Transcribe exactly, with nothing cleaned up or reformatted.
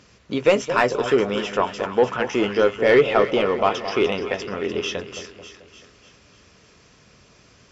Defense ties also remain strong, and both countries enjoy very healthy and robust trade and investment relations.